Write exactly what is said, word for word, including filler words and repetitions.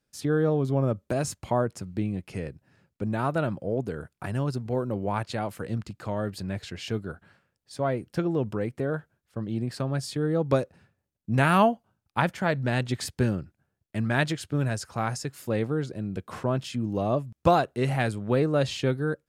Cereal was one of the best parts of being a kid. But now that I'm older, I know it's important to watch out for empty carbs and extra sugar. So I took a little break there from eating so much cereal. But now I've tried Magic Spoon. And Magic Spoon has classic flavors and the crunch you love, but it has way less sugar